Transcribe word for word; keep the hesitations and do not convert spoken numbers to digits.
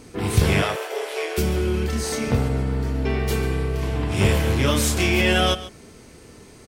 It's here for you to see if you're still